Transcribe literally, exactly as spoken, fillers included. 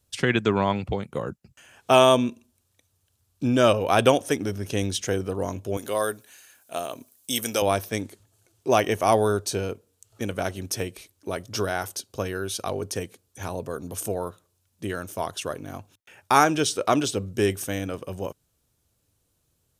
traded the wrong point guard. Um, no, I don't think that the Kings traded the wrong point guard. Um, even though I think, like, if I were to, in a vacuum, take, like, draft players, I would take Halliburton before De'Aaron Fox right now. I'm just I'm just a big fan of, of what